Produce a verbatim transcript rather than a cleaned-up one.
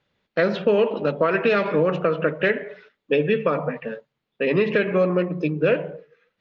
Henceforth, the quality of roads constructed may be far better. So any state government think that